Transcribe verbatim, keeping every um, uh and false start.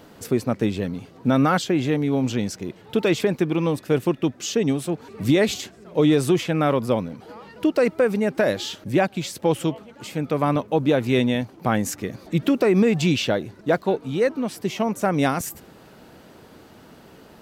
Jest na tej ziemi, na naszej ziemi łomżyńskiej. Tutaj święty Brunon z Querfurtu przyniósł wieść o Jezusie narodzonym. Tutaj pewnie też w jakiś sposób świętowano objawienie pańskie. I tutaj my dzisiaj, jako jedno z tysiąca miast,